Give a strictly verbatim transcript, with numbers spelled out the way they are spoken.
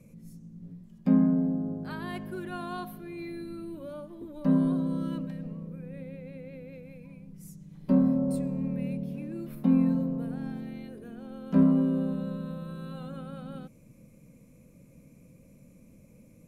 I could offer you a warm embrace to make you feel my love.